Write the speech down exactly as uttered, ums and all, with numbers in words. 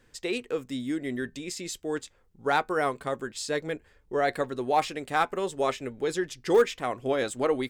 State of the Union, your D C Sports wraparound coverage segment where I cover the Washington Capitals, Washington Wizards, Georgetown Hoyas. What a week